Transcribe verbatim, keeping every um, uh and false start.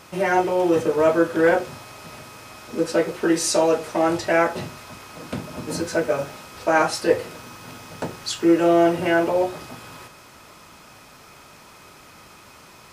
handle with a rubber grip. Looks like a pretty solid contact. This looks like a plastic screwed on handle.